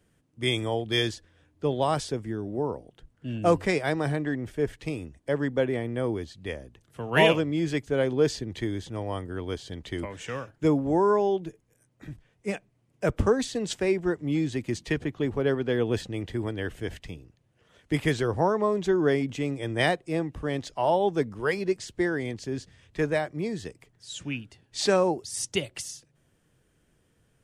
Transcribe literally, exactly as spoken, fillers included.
being old is the loss of your world. Mm. Okay, I'm one hundred fifteen. Everybody I know is dead. For real? All the music that I listen to is no longer listened to. Oh, sure. The world, yeah, a person's favorite music is typically whatever they're listening to when they're fifteen. Because their hormones are raging, and that imprints all the great experiences to that music. Sweet. So sticks.